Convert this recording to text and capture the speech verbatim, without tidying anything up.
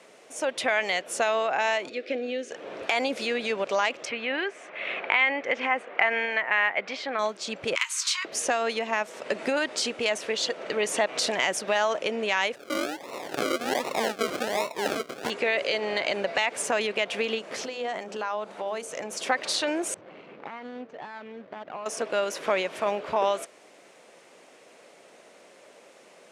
So turn it, so uh, you can use any view you would like to use, and it has an uh, additional G P S chip, so you have a good G P S re reception as well in the iPhone. Speaker in, in the back, so you get really clear and loud voice instructions, and um, that also goes for your phone calls.